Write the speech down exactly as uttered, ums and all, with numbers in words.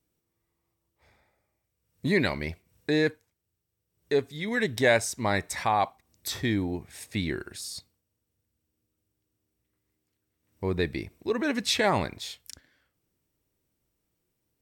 You know me. If if you were to guess my top two fears, what would they be? A little bit of a challenge.